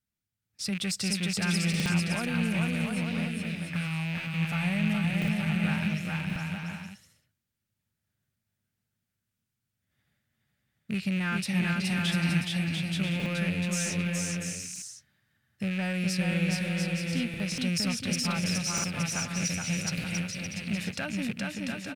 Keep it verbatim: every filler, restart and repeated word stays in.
So just as so we've done with our body, our environment, our breath, we can now we turn our attention towards the very, very, very deepest and softest part of us, if that feels okay. And if it doesn't, if it doesn't,